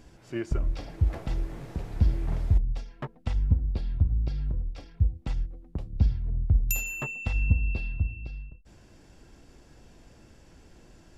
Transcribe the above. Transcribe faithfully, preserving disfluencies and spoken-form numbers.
See you soon.